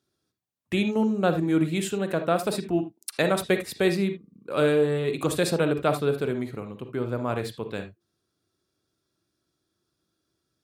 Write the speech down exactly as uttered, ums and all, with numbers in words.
τείνουν να δημιουργήσουν κατάσταση που ένας παίκτης παίζει ε, είκοσι τέσσερα λεπτά στο δεύτερο ημίχρονο, το οποίο δεν μου αρέσει ποτέ.